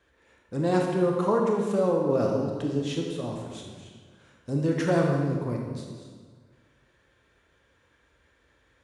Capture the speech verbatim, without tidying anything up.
And after a cordial farewell to the ship's officers and their traveling acquaintances,